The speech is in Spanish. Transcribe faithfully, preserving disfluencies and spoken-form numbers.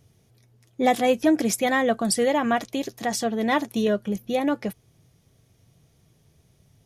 La tradición cristiana lo considera mártir tras ordenar Diocleciano que